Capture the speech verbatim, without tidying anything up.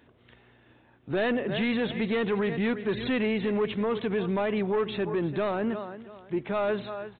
Then Jesus began to rebuke the cities in which most of his mighty works had been done, because